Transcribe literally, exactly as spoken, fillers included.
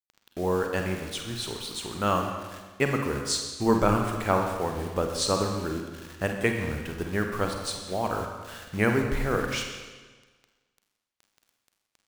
or any of its resources were known, immigrants who were bound for California by the southern route and ignorant of the near presence of water nearly perished